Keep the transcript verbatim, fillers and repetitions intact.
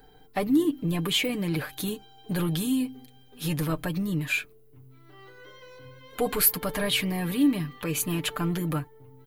Одни необычайно легки, другие едва поднимешь. Попусту потраченное время, поясняет Шкандыба,